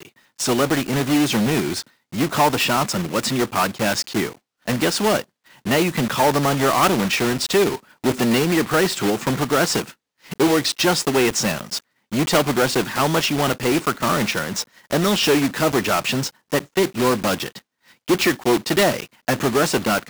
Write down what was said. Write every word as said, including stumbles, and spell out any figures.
celebrity interviews, or news, you call the shots on what's in your podcast queue. And guess what? Now you can call them on your auto insurance too with the Name Your Price tool from Progressive. It works just the way it sounds. You tell Progressive how much you want to pay for car insurance, and they'll show you coverage options that fit your budget. Get your quote today at progressive dot